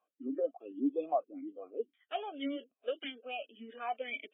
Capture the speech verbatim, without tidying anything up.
လူသက်ခွင့်ယူသိမ်းမှပြန်ပြီးတော့လေအဲ့လိုမျိုးလုပ်ပိုင်ခွင့်ယူထားတဲ့အ